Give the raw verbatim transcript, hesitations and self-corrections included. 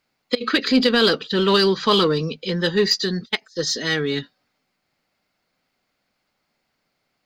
They quickly developed a loyal following in the Houston, Texas area.